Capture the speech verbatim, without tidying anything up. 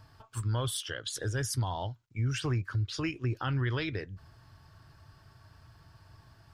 of most strips is a small, usually completely unrelated